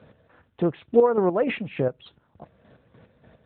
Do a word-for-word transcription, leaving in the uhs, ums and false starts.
to explore the relationships